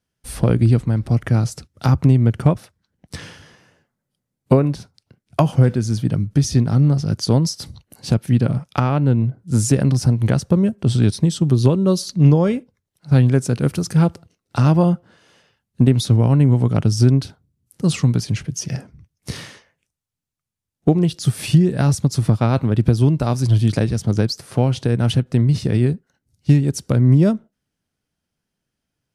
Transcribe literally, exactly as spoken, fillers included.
Folge hier auf meinem Podcast Abnehmen mit Kopf. Und auch heute ist es wieder ein bisschen anders als sonst. Ich habe wieder A, einen sehr interessanten Gast bei mir. Das ist jetzt nicht so besonders neu. Das habe ich in letzter Zeit öfters gehabt. Aber in dem Surrounding, wo wir gerade sind, das ist schon ein bisschen speziell. Um nicht zu viel erstmal zu verraten, weil die Person darf sich natürlich gleich erstmal selbst vorstellen, aber ich habe den Michael hier jetzt bei mir.